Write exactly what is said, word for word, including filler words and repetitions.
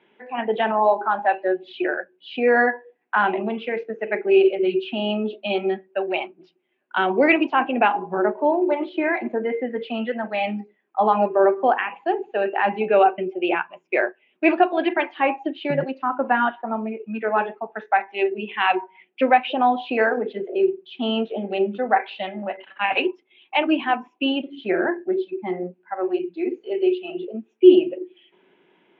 kind of the general concept of shear. Shear, um, and wind shear specifically, is a change in the wind. Um, we're going to be talking about vertical wind shear, and so this is a change in the wind along a vertical axis, so it's as you go up into the atmosphere. We have a couple of different types of shear that we talk about from a meteorological perspective. We have directional shear, which is a change in wind direction with height, and we have speed shear, which you can probably deduce is a change in speed.